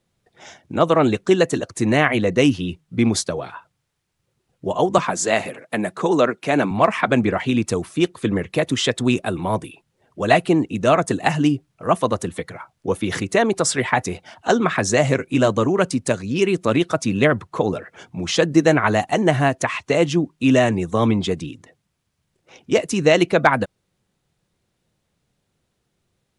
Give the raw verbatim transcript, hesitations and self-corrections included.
نظراً لقلة الاقتناع لديه بمستواه. وأوضح زاهر أن كولر كان مرحباً برحيل توفيق في الميركاتو الشتوي الماضي، ولكن إدارة الأهلي رفضت الفكرة. وفي ختام تصريحاته ألمح زاهر إلى ضرورة تغيير طريقة لعب كولر، مشدداً على أنها تحتاج إلى نظام جديد. يأتي ذلك بعد